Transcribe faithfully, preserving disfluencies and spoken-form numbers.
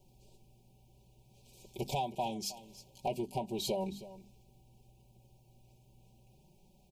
the confines of your comfort zone.